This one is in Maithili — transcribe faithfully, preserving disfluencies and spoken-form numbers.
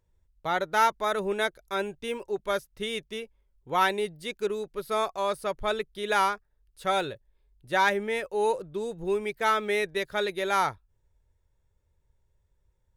पर्दा पर हुनक अन्तिम उपस्थिति वाणिज्यिक रूपसँ असफल किला छल जाहिमे ओ दू भूमिकामे देखल गेलाह।